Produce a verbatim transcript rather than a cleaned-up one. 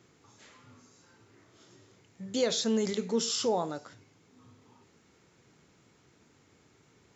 бешеный лягушонок